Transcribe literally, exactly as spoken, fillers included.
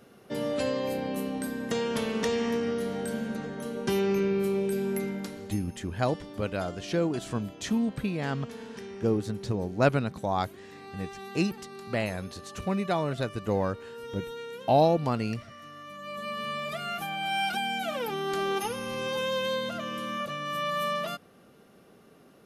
Do to help, but uh, the show is from two p.m., goes until eleven o'clock, and it's eight bands. It's twenty dollars at the door, but all money